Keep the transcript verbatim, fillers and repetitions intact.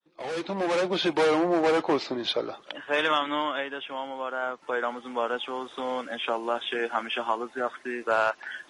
آقایتون مبارک باشه، بایرامون مبارک حسون انشالله. خیلی ممنون، عید شما مبارک، بایرامتون مبارک olsun. انشالله که همیشه حالت yaxşı و